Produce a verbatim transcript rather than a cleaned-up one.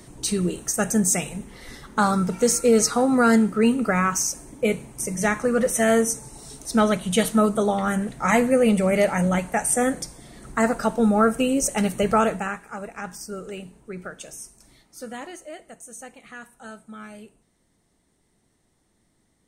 two weeks. That's insane. Um, but this is Home Run Green Grass. It's exactly what it says. It smells like you just mowed the lawn. I really enjoyed it. I like that scent. I have a couple more of these, and if they brought it back, I would absolutely repurchase. So that is it. That's the second half of my